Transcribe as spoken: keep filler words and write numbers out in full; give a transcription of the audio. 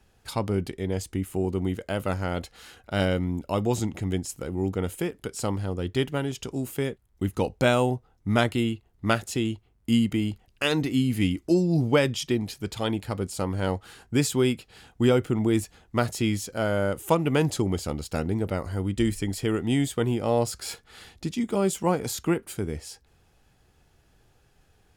cupboard in S P four than we've ever had. Um, I wasn't convinced that they were all going to fit, but somehow they did manage to all fit. We've got Belle, Maggie, Matty, Evie and Evie all wedged into the tiny cupboard somehow. This week we open with Matty's uh, fundamental misunderstanding about how we do things here at Muse when he asks, "Did you guys write a script for this?"